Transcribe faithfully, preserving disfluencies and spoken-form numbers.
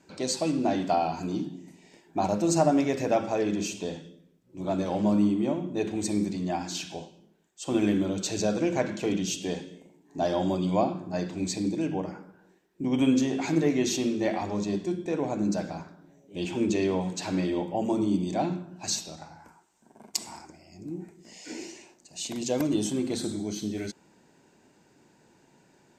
밖에 서 있나이다 하니 말하던 사람에게 대답하여 이르시되 누가 내 어머니이며 내 동생들이냐 하시고 손을 내밀어 제자들을 가리켜 이르시되 나의 어머니와 나의 동생들을 보라. 누구든지 하늘에 계신 내 아버지의 뜻대로 하는 자가 내 형제요 자매요 어머니이니라 하시더라. 아멘. 자, 십이 장은 예수님께서 누구신지를